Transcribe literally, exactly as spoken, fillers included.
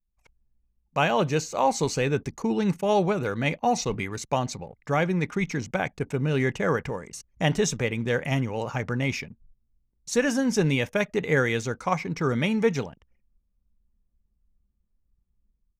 Biologists also say that the cooling fall weather may also be responsible, driving the creatures back to familiar territories, anticipating their annual hibernation. Citizens in the affected areas are cautioned to remain vigilant